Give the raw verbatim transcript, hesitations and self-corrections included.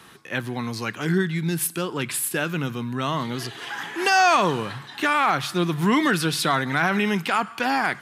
everyone was like, I heard you misspelled like seven of them wrong. I was like, no, gosh, the, the rumors are starting and I haven't even got back.